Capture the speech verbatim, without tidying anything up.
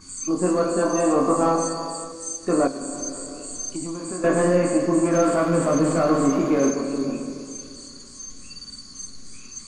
মুখের বাচ্চা যে অতটা লাগে, কিছু ক্ষেত্রে দেখা যায় কুকুর বিড়াল থাকলে তাদেরকে আরো বেশি কেয়ার করতে হয়।